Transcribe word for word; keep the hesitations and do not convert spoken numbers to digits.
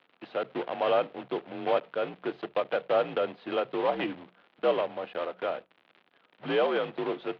satu amalan untuk menguatkan kesepakatan dan silaturahim dalam masyarakat. Beliau yang turut serta